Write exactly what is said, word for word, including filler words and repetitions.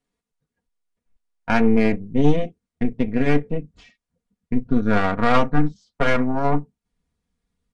and be integrated into the router's firewall